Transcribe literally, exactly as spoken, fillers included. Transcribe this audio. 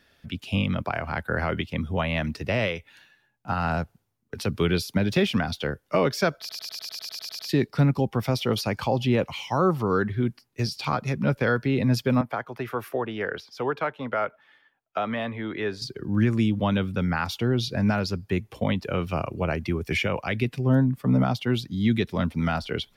became a biohacker, how I became who I am today. Uh, it's a Buddhist meditation master. Oh, except a clinical professor of psychology at Harvard who has taught hypnotherapy and has been on faculty for forty years. So we're talking about a man who is really one of the masters. And that is a big point of uh, what I do with the show. I get to learn from the masters. You get to learn from the masters.